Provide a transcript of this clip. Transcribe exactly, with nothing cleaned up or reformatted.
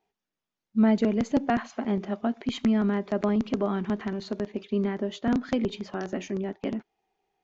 مجالس بحث و انتقاد پیش میآمد و با اینکه با آنها تناسب فکری نداشتم خیلی چیزها ازشون یاد گرفتم.